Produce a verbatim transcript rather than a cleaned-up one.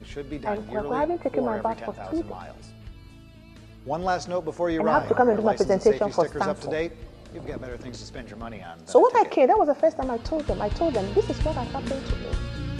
should be done yearly or every ten thousand miles. One last note before you ride. I have to come and do my presentation for stickers up to date. You've got better things to spend your money on. So when I came, that was the first time I told them. I told them, this is what has happened to me.